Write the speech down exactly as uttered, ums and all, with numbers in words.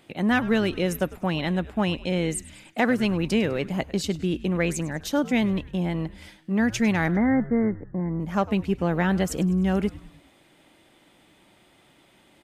And that really is the point. And the point is everything we do. It, it should be in raising our children, in nurturing our marriages, in helping people around us, in noticing